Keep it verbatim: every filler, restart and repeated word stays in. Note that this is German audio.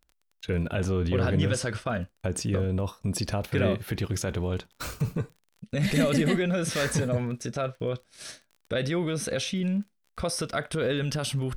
Schön, also die Oder hat mir besser gefallen. Falls ihr so. noch ein Zitat für, genau. die, für die Rückseite wollt. Genau, Diogenes, falls ihr noch ein Zitat braucht. Bei Diogenes erschienen, kostet aktuell im Taschenbuch